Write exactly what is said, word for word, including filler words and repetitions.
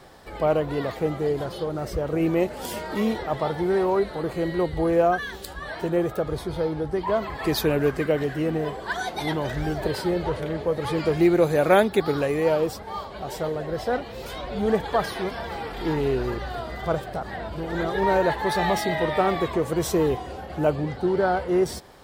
para que la gente de la zona se arrime y a partir de hoy, por ejemplo, pueda tener esta preciosa biblioteca, que es una biblioteca que tiene unos mil trescientos o mil cuatrocientos libros de arranque, pero la idea es hacerla crecer, y un espacio eh, para estar. Una, una de las cosas más importantes que ofrece la cultura es